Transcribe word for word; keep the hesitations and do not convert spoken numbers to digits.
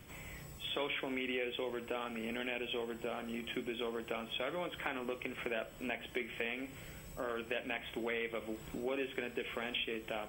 social media is overdone, the internet is overdone, YouTube is overdone. So everyone's kind of looking for that next big thing or that next wave of what is going to differentiate them.